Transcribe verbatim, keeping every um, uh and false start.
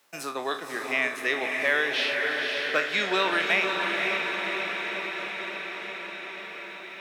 of the work of your hands, they will perish, but you will remain.